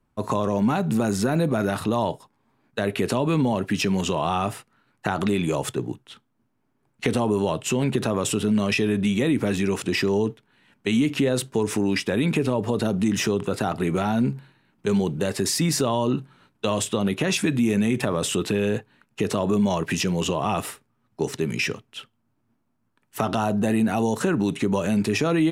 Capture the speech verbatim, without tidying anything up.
کارآمد و زن بداخلاق در کتاب مارپیچ مضاعف تقلیل یافته بود. کتاب واتسون که توسط ناشر دیگری پذیرفته شد به یکی از پرفروشترین کتاب‌ها تبدیل شد و تقریباً به مدت سی سال داستان کشف دی ان ای توسط کتاب مارپیچ مضاعف گفته می‌شد. فقط در این اواخر بود که با انتشار